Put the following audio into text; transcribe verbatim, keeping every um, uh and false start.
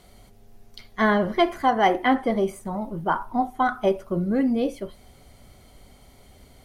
Un vrai travail intéressant va enfin être mené sur